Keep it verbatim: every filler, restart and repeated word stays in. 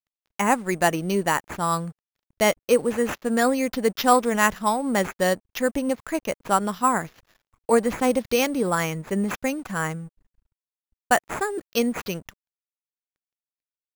Everybody knew that song, that it was as familiar to the children at home as the chirping of crickets on the hearth or the sight of dandelions in the springtime. But some instinct